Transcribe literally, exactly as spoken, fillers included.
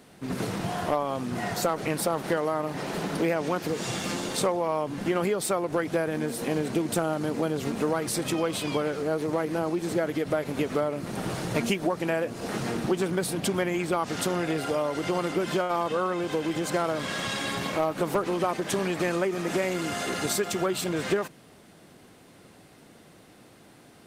Um, South in South Carolina, we have Winthrop. So um, you know, he'll celebrate that in his in his due time and when it's the right situation. But as of right now, we just got to get back and get better and keep working at it. We're just missing too many of these opportunities. Uh, we're doing a good job early, but we just got to uh, convert those opportunities. Then late in the game, the situation is different.